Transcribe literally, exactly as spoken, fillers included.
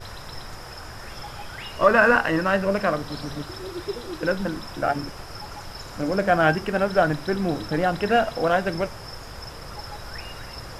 اه لا لا، يعني انا عايز اقول لك على، كنت كنت لازم اللي عندي. انا بقول لك انا هديك كده نبذه عن الفيلم سريعا كده، وانا عايزك برضه